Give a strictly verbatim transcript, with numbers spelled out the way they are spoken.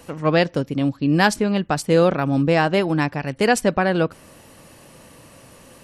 Roberto tiene un gimnasio en el Paseo Ramón Beade. Una carretera separa el local